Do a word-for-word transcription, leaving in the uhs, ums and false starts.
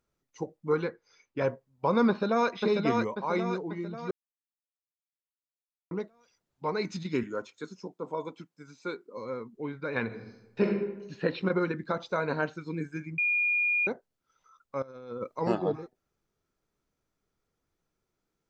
çok böyle yani bana mesela şey mesela, geliyor. Mesela, aynı mesela, oyuncu bana itici geliyor açıkçası. Çok da fazla Türk dizisi o yüzden yani tek seçme böyle birkaç tane her sezon izlediğim ama böyle